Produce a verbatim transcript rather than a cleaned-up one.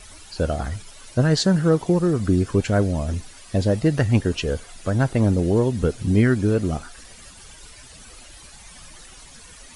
said I. Then I sent her a quarter of beef, which I won, as I did the handkerchief, by nothing in the world but mere good luck.